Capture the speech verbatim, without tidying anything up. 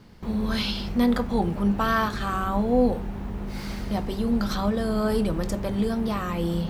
โอ้ยนั่นก็ผมคุณป้าเขาอย่าไปยุ่งกับเขาเลยเดี๋ยวมันจะเป็นเรื่องใหญ่